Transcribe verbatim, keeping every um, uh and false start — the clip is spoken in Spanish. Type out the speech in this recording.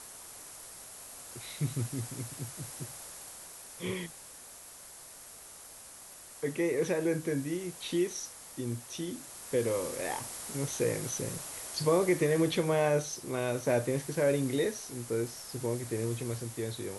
Ok, o sea, lo entendí, cheese in tea, pero ah, no sé, no sé. Supongo que tiene mucho más, más, o sea, tienes que saber inglés, entonces supongo que tiene mucho más sentido en su idioma.